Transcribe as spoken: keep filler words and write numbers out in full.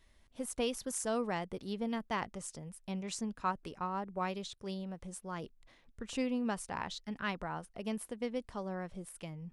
His face was so red that even at that distance, Anderson caught the odd whitish gleam of his light, protruding mustache and eyebrows against the vivid color of his skin.